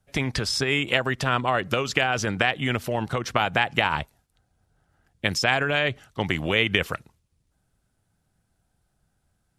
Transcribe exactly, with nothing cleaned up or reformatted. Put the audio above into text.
to see every time, all right, those guys in that uniform coached by that guy. And Saturday, going to be way different.